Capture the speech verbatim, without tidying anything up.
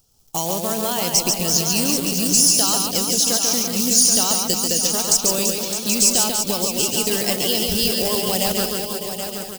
all of our lives, because you you stop infrastructure, you stop the, the trucks going, you stop, well, either an E M P or whatever.